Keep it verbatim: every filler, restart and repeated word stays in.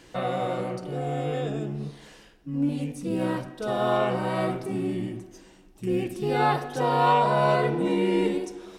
Mitt hjärta är ditt, ditt hjärta är mitt.